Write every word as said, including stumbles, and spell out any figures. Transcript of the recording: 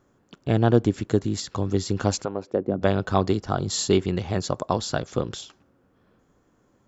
Another difficulty is convincing customers that their bank account data is safe in the hands of outside firms